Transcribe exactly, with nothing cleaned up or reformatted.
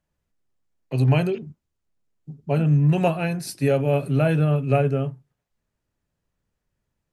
Also meine, meine Nummer eins, die aber leider, leider